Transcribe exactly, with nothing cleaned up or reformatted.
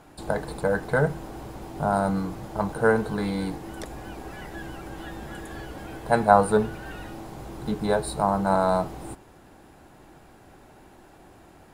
Spect character. Um, I'm currently ten thousand D P S on uh,